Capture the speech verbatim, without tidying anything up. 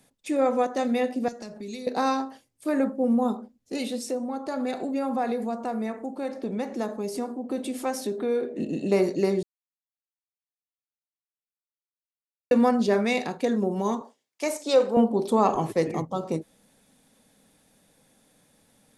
Tu vas voir ta mère qui va t'appeler. Ah, fais-le pour moi. Et je sais, moi, ta mère, ou bien on va aller voir ta mère pour qu'elle te mette la pression, pour que tu fasses ce que les, les ne demandent jamais à quel moment, qu'est-ce qui est bon pour toi, en fait, en tant qu'individu.